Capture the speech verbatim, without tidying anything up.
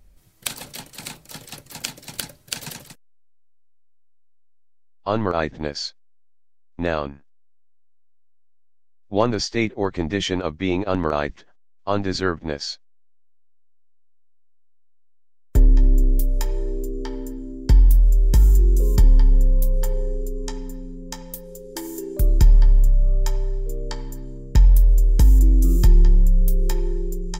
Unmerithness. Noun. one. The state or condition of being unmerithed, undeservedness.